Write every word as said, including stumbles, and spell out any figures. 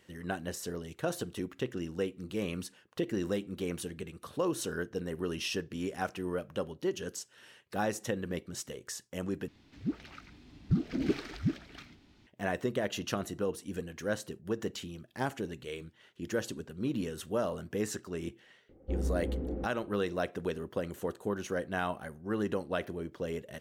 you're not necessarily accustomed to, particularly late in games, particularly late in games that are getting closer than they really should be after we're up double digits, guys tend to make mistakes. And we've been... And I think actually Chauncey Billups even addressed it with the team after the game. He addressed it with the media as well. And basically, he was like, I don't really like the way that we're playing in fourth quarters right now. I really don't like the way we played at